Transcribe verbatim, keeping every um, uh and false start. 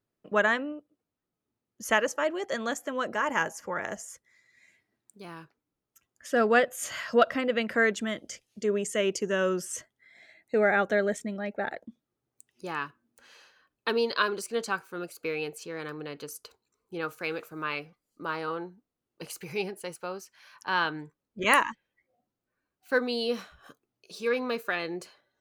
what I'm satisfied with and less than what God has for us. Yeah. So what's what kind of encouragement do we say to those who are out there listening like that? Yeah. I mean, I'm just going to talk from experience here, and I'm going to just, you know, frame it from my my own experience, I suppose. Um, yeah. For me, hearing my friend